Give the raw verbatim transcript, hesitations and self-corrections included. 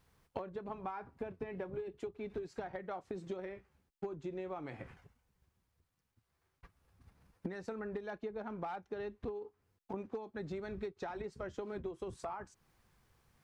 और जब हम बात करते हैं डब्ल्यू एच ओ की तो इसका हेड ऑफिस जो है वो जिनेवा में है। नेल्सन मंडेला की अगर हम बात करें तो उनको अपने जीवन के चालीस वर्षों में दो सौ साठ